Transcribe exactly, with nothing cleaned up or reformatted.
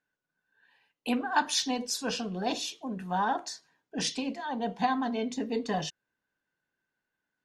Im Abschnitt zwischen Lech und Warth besteht eine permanente Wintersperre.